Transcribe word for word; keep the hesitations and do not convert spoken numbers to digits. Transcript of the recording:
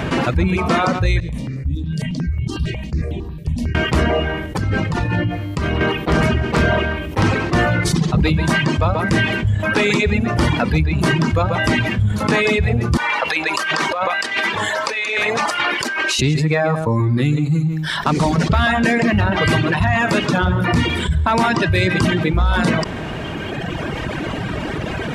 Arrivate. Habiba, baby, Habiba, baby, Habiba, baby. She's a gal for me. I'm gonna find her tonight. We're gonna have a time. I want the baby to be mine.